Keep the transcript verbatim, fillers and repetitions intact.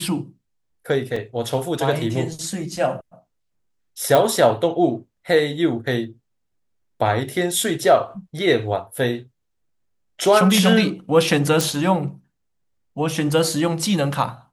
数。可以可以，我重复这个题目：白天睡觉，小小动物黑又黑，白天睡觉，夜晚飞，专兄弟兄吃弟，我选择使用，我选择使用技能卡。